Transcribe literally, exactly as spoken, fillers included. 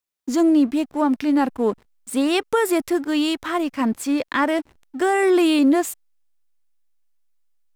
जोंनि भेकुवाम क्लिनारखौ जेबो जेथो गैयै फारिखान्थि आरो गोरलैयैनो